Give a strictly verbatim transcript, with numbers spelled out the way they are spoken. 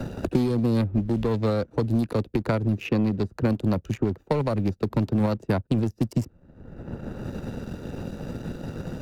Planujemy budowę chodnika od piekarni wsiennej do skrętu na przesiłek Folwark. Jest to kontynuacja inwestycji